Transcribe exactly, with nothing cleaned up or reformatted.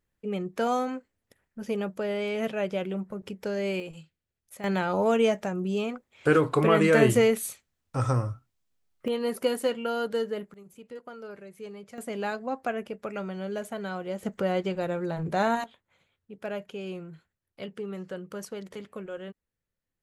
pimentón, o si no puedes rallarle un poquito de zanahoria también, Pero, ¿cómo pero haría ahí? entonces Ajá. tienes que hacerlo desde el principio cuando recién echas el agua para que por lo menos la zanahoria se pueda llegar a ablandar y para que el pimentón pues suelte el color.